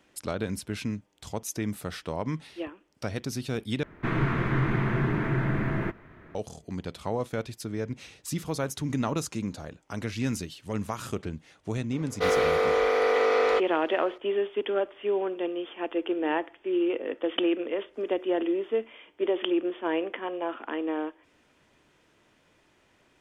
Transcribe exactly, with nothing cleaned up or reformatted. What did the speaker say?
Ist leider inzwischen trotzdem verstorben. Ja. Da hätte sicher jeder, auch um mit der Trauer fertig zu werden. Sie, Frau Seitz, tun genau das Gegenteil. Engagieren sich, wollen wachrütteln. Woher nehmen Sie diese Energie? Gerade aus dieser Situation, denn ich hatte gemerkt, wie das Leben ist mit der Dialyse, wie das Leben sein kann nach einer